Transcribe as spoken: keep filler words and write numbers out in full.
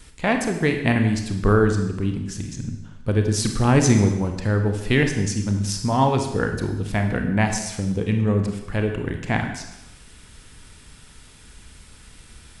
Cats are great enemies to birds in the breeding season, but it is surprising with what terrible fierceness even the smallest birds will defend their nests from the inroads of predatory cats.